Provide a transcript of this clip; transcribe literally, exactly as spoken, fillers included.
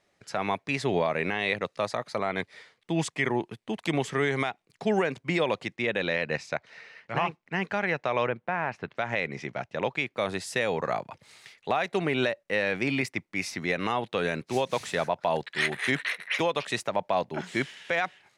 saamaan pisuaari. Näin ehdottaa saksalainen tuskiru, tutkimusryhmä Current Biology-tiedelehdessä. Näin, näin karjatalouden päästöt vähenisivät ja logiikka on siis seuraava. Laitumille eh, villisti pissivien nautojen tuotoksia vapautuu typ, tuotoksista vapautuu typpeä.